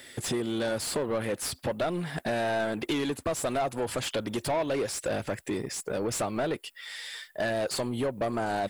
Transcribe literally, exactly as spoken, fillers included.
till Sårbarhetspodden. Det är ju lite passande att vår första digitala gäst är faktiskt Wissam Malik, som jobbar med